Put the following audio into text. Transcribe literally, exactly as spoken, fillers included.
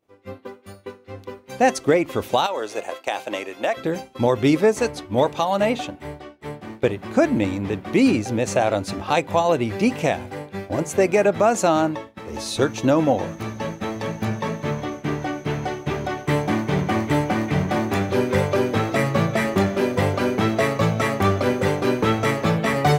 That's great for flowers that have caffeinated nectar, more bee visits, more pollination. But it could mean that bees miss out on some high-quality decaf. Once they get a buzz on, they search no more.